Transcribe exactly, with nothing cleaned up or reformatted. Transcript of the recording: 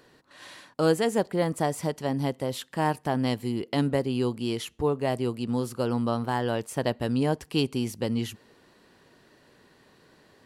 Az ezerkilencszázhetvenhetes Kárta nevű emberi jogi és polgárjogi mozgalomban vállalt szerepe miatt két ízben is